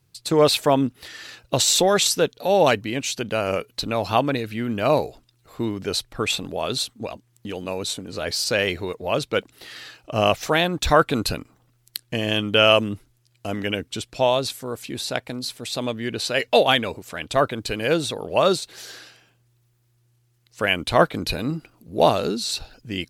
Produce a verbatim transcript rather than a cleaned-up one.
to us from a source that, oh, I'd be interested to, to know how many of you know who this person was. Well, you'll know as soon as I say who it was, but uh, Fran Tarkenton. And um, I'm going to just pause for a few seconds for some of you to say, oh, I know who Fran Tarkenton is or was. Fran Tarkenton was the